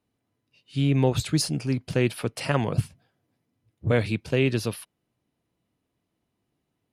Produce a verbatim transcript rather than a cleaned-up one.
He most recently played for Tamworth, where he played as a